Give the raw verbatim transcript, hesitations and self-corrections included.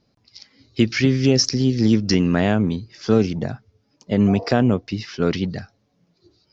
He previously lived in Miami, Florida and Micanopy, Florida.